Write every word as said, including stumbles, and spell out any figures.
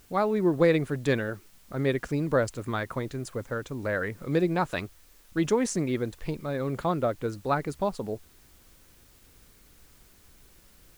While we were waiting for dinner, I made a clean breast of my acquaintance with her to Larry, omitting nothing, rejoicing even to paint my own conduct as black as possible.